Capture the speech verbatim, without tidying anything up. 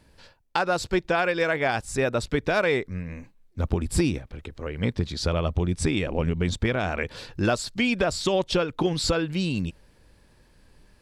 ad aspettare le ragazze, ad aspettare mh, la polizia, perché probabilmente ci sarà la polizia, voglio ben sperare. La sfida social con Salvini.